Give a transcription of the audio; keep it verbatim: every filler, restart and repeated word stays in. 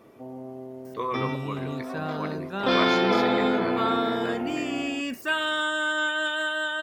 Todos los pueblos que componen este valle se encuentran